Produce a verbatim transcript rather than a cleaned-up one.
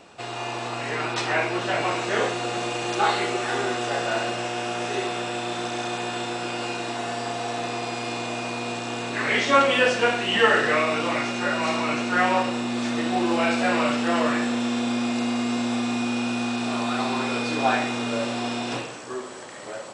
Brad, push that one too? Not you. Check that. Yeah, when he showed me this lift a year ago, it was on his, tra on, on his trailer. We pulled the last time on his trailer. No, I don't want to go too high.